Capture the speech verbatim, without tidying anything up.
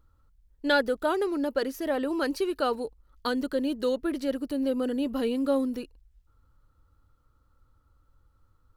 నా దుకాణం ఉన్న పరిసరాలు మంచివి కావు, అందుకని దోపిడీ జరుగుతుందేమోనని భయంగా ఉంది.